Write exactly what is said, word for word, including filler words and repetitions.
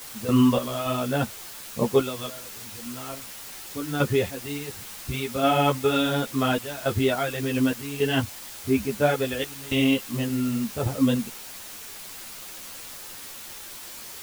ضلالة وكل ضلالة في النار. كنا في حديث في باب ما جاء في عالم المدينة في كتاب العلم من من